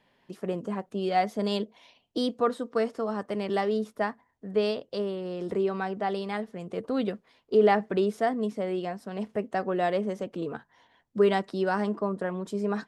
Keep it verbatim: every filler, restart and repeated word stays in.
diferentes actividades en él y por supuesto vas a tener la vista del río Magdalena al frente tuyo y las brisas ni se digan, son espectaculares ese clima. Bueno, aquí vas a encontrar muchísimas